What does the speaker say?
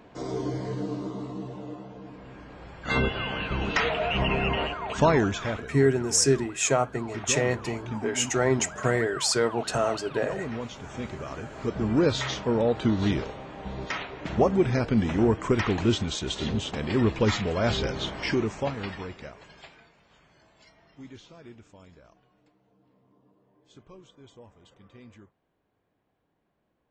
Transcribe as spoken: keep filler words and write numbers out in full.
Fires have appeared in the city, shopping and chanting their strange prayers several times a day. No one wants to think about it, but the risks are all too real. What would happen to your critical business systems and irreplaceable assets should a fire break out? We decided to find out. Suppose this office contains your